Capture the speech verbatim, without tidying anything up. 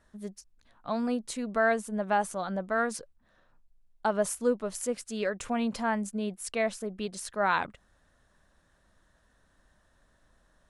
the only two berths in the vessel, and the berths of a sloop of sixty or twenty tons need scarcely be described.